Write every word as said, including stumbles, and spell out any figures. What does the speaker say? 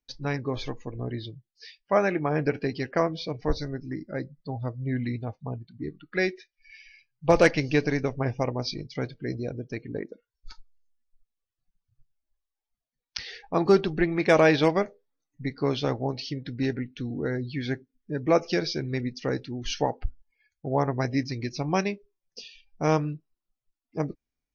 nine goes wrong for no reason. Finally, my Undertaker comes. Unfortunately, I don't have nearly enough money to be able to play it, but I can get rid of my pharmacy and try to play the Undertaker later. I'm going to bring Mika Rise over because I want him to be able to uh, use a, a Blood Curse and maybe try to swap one of my deeds and get some money. Um, I'm